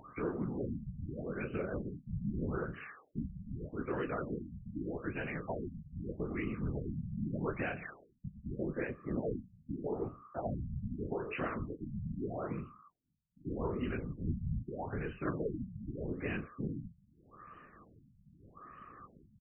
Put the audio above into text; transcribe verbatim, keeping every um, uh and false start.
presenting a home that we look at. Okay, you know, we're trying to or even walk in a circle again.